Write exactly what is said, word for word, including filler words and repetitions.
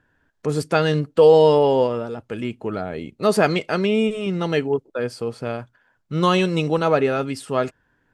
pues están en toda la película y no sé, a mí, a mí no me gusta eso, o sea, no hay un- ninguna variedad visual